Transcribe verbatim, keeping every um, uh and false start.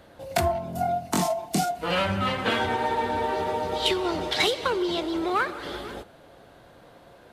You won't play for me anymore.